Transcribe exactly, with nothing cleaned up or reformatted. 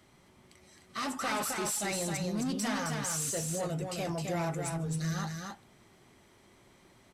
I've crossed these sands many times, said one of the camel drivers one night.